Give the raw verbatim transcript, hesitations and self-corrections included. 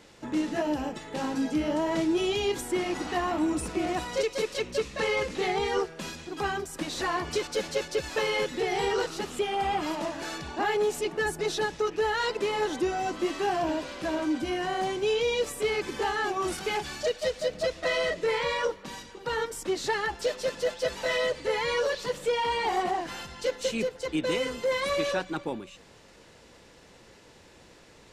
Беда там, где они всегда успех. Чип-чип-чип-чип и Дейл к вам спешат. Чип-чип-чип-чип и Дейл лучше всех. Они всегда спешат туда, где ждет беда. Там, где они всегда успех. Чип-чип-чип-чип и Дейл к вам спешат. Чип-чип-чип-чип и Дейл лучше всех. Чип и Дейл спешат на помощь.